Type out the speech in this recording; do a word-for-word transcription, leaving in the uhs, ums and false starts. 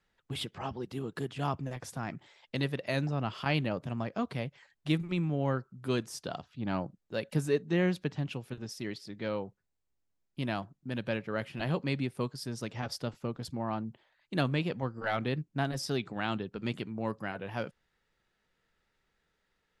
we should probably do a good job next time. And if it ends on a high note, then I'm like, okay, give me more good stuff, you know, like, because there's potential for this series to go, you know, in a better direction. I hope maybe it focuses, like, have stuff focus more on, you know, make it more grounded, not necessarily grounded, but make it more grounded. Have it